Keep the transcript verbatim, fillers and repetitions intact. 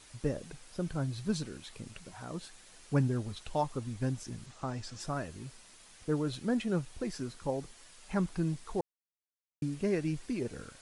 bed. Sometimes visitors came to the house, when there was talk of events in high society. There was mention of places called Hampton Court, the Gaiety Theatre,